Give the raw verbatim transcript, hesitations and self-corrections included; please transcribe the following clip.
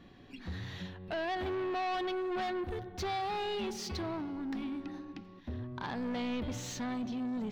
Early morning when the day is dawning, I lay beside you